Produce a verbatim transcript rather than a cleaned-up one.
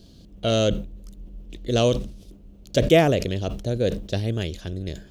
เออเราจะแก้อะไรกันไหมครับถ้าเกิดจะให้ใหม่อีกครั้งนึงเนี่ย